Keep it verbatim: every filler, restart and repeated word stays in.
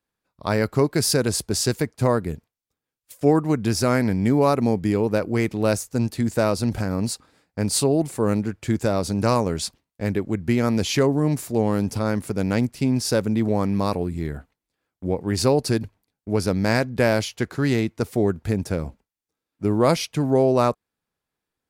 Iacocca set a specific target. Ford would design a new automobile that weighed less than two thousand pounds and sold for under two thousand dollars, and it would be on the showroom floor in time for the nineteen seventy-one model year. What resulted was a mad dash to create the Ford Pinto. The rush to roll out